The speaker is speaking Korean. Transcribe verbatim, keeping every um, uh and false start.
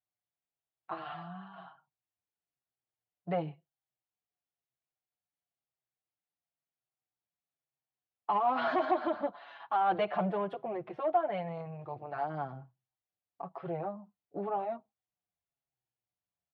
아. 네. 아. 아 내 감정을 쪼끔 이렇게 쏟아내는 거구나. 아 그래요? 울어요?